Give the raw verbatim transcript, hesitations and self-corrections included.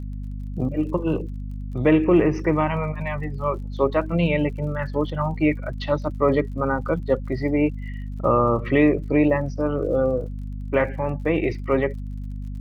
बिल्कुल, बिल्कुल इसके बारे में मैंने अभी सो सोचा तो नहीं है, लेकिन मैं सोच रहा हूँ कि एक अच्छा-सा प्रोजेक्ट बनाकर जब किसी भी अ, फ्ली फ्रीलांसर अ, प्लेटफ़ॉर्म पे इस प्रोजेक्ट